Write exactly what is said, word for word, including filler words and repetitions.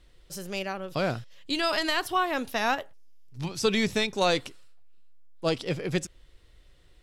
is made out of. Oh yeah. You know, and that's why I'm fat. So do you think like, like if, if it's